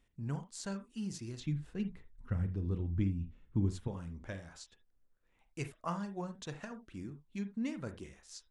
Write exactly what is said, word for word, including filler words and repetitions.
"Not so easy as you think," cried the little bee who was flying past. "If I weren't to help you, you'd never guess.